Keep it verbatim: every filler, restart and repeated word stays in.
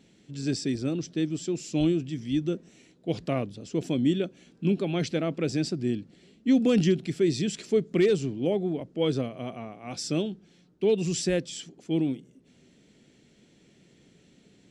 dezesseis anos, teve os seus sonhos de vida cortados. A sua família nunca mais terá a presença dele. E o bandido que fez isso, que foi preso logo após a, a, a ação, todos os sete foram